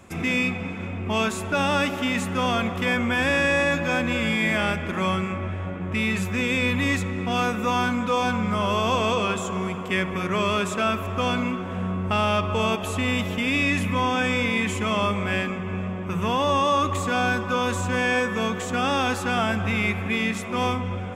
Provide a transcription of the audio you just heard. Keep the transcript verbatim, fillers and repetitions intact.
Ως τάχιστον και μέγαν ιατρών της δίνεις οδόν τον νόσου και προς αυτόν από ψυχής βοήσομεν. Δόξα το σε δοξάσαντι Χριστό.